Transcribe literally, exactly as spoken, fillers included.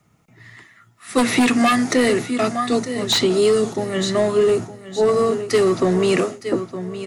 Fue firmante del pacto conseguido con el noble godo Teodomiro.